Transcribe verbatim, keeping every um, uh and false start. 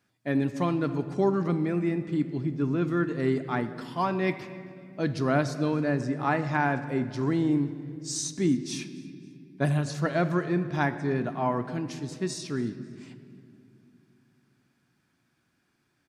And in front of a quarter of a million people, he delivered an iconic address known as the I Have a Dream speech that has forever impacted our country's history.